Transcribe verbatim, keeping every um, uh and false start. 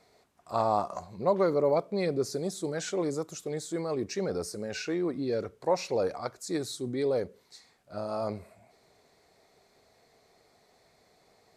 A mnogo je verovatnije da se nisu mešali zato što nisu imali čime da se mešaju, jer prošle akcije su bile